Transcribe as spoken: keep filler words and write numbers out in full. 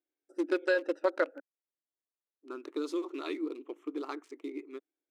تبدأ انت تفكر. ده انت كده سخن. ايوه المفروض العكس كده.